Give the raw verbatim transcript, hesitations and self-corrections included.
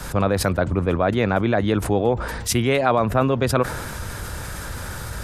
zona de Santa Cruz del Valle, en Ávila. Allí el fuego sigue avanzando pese a los